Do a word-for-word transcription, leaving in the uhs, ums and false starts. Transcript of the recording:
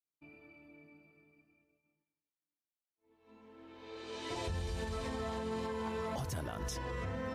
Otterland.